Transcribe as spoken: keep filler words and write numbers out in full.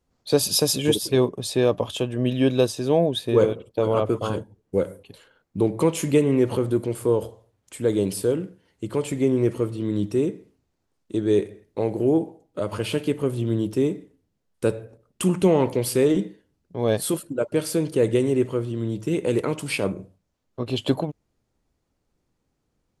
Ça, c'est ça, c'est juste, c'est au- c'est à partir du milieu de la saison ou c'est Ouais, euh, tout avant à la peu fin? près. Ouais. Ok. Donc quand tu gagnes une épreuve de confort, tu la gagnes seule. Et quand tu gagnes une épreuve d'immunité, eh ben, en gros, après chaque épreuve d'immunité, tu as tout le temps un conseil, Ouais. sauf que la personne qui a gagné l'épreuve d'immunité, elle est intouchable. Ok, je te coupe.